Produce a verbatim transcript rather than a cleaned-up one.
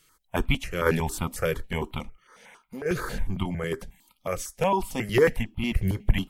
Опечалился царь Петр. Эх, думает, остался я теперь ни при